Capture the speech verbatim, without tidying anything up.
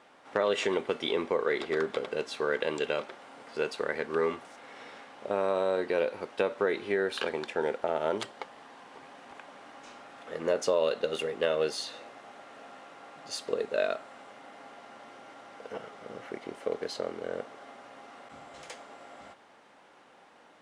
Probably shouldn't have put the input right here, but that's where it ended up, because that's where I had room. Uh, got it hooked up right here so I can turn it on. And that's all it does right now is display that. I don't know if we can focus on that.